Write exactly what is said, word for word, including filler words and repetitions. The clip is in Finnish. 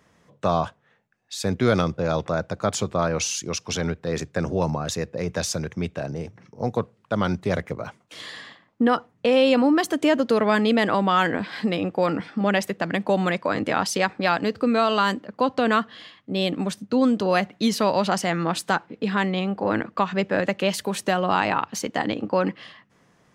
ottaa sen työnantajalta, että katsotaan, jos, josko se nyt ei sitten huomaisi, että ei tässä nyt mitään, niin onko tämä nyt järkevää? No ei, ja mun mielestä tietoturva on nimenomaan niin kuin monesti tämmöinen kommunikointiasia. Ja nyt kun me ollaan kotona, niin musta tuntuu, että iso osa semmoista ihan niin kuin kahvipöytäkeskustelua ja sitä niin kuin